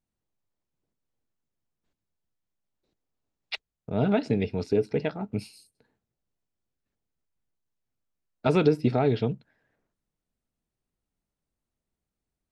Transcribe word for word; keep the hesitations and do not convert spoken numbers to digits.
Ah, weiß ich nicht, musst du jetzt gleich erraten. Achso, das ist die Frage schon.